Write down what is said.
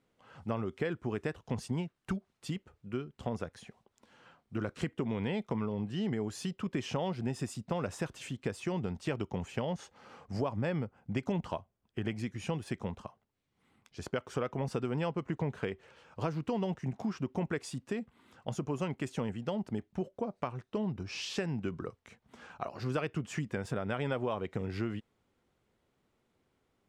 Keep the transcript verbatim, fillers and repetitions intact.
dans lequel pourrait être consigné tout type de transaction. De la crypto-monnaie, comme l'on dit, mais aussi tout échange nécessitant la certification d'un tiers de confiance, voire même des contrats et l'exécution de ces contrats. J'espère que cela commence à devenir un peu plus concret. Rajoutons donc une couche de complexité en se posant une question évidente, mais pourquoi parle-t-on de chaîne de blocs ? Alors je vous arrête tout de suite, hein, cela n'a rien à voir avec un jeu vidéo.